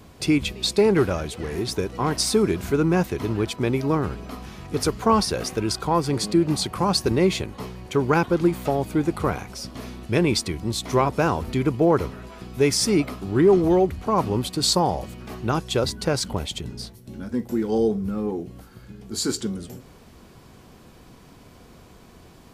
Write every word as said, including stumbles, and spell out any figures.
Teach standardized ways that aren't suited for the method in which many learn. It's a process that is causing students across the nation to rapidly fall through the cracks. Many students drop out due to boredom. They seek real-world problems to solve, not just test questions. And I think we all know the system is